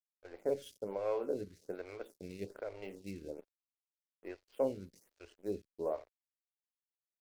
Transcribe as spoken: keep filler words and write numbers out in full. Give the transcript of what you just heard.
lḥiɣ s temɣawla deg tlemmast n yixxamen ijdiden, yeṭṭsen deg tefsut di ṭṭlam.